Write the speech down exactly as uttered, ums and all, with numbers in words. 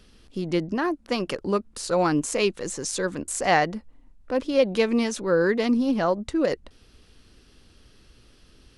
He did not think it looked so unsafe as his servant said, but he had given his word and he held to it.